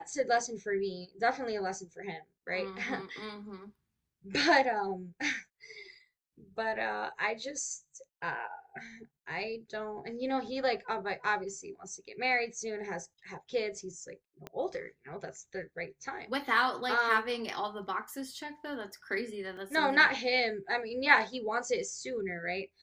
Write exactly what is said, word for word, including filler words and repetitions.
That's a lesson for me. Definitely a lesson for him, right? Mm-hmm, mm-hmm. But, um, but, uh, I just, uh, I don't, and you know, he like obviously wants to get married soon, has have kids. He's like you know, older, you know, that's the right time. Without like um, having all the boxes checked though, that's crazy. That that's no, not him. I mean, yeah, he wants it sooner, right?